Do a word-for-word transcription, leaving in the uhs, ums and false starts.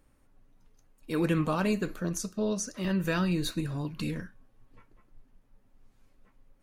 It would embody the principles and values we hold dear.